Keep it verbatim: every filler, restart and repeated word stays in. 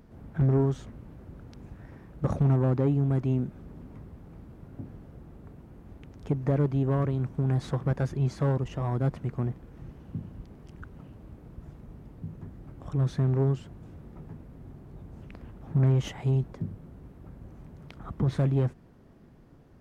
امروز به خانواده‌ای اومدیم که در و دیوار این خونه صحبت از عیسی رو شهادت میکنه. خلاص امروز خونه شهید عباس علیه